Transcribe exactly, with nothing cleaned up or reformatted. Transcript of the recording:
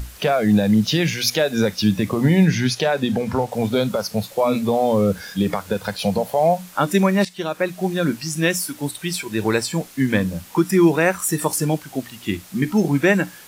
qu'à une amitié, jusqu'à des activités communes, jusqu'à des bons plans qu'on se donne parce qu'on se croise dans euh, les parcs d'attractions d'enfants. Un témoignage qui rappelle combien le business se construit sur des relations humaines. Côté horaire, c'est forcément plus compliqué. Mais pour Ruben,